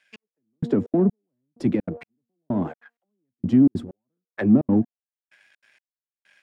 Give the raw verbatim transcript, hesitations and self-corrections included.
Most affordable to get a lawn. Do is and mow.